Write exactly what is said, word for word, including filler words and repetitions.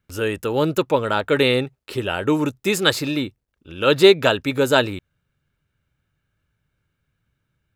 जैतवंत पंगडाकडेन खिलाडू वृत्तीच नाशिल्ली, लजेक घालपी गजाल ही.